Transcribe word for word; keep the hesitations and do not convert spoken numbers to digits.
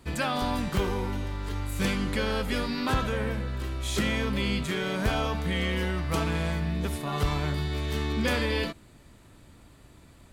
Don't go, think of your mother. She'll need your help here running the farm. Let it